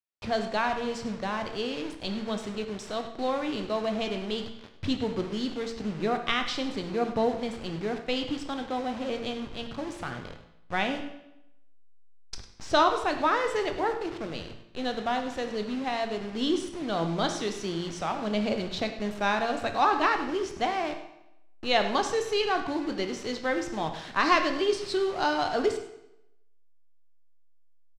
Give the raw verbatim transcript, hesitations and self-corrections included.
because God is who God is and he wants to give himself glory and go ahead and make people believers through your actions and your boldness and your faith, he's going to go ahead and, and co-sign it, right? So I was like, why isn't it working for me? You know, the Bible says if you have at least, you know, a mustard seed. So I went ahead and checked inside. I was like, oh, I got at least that. Yeah, mustard seed, I Googled it. It's, it's very small. I have at least two, uh, at least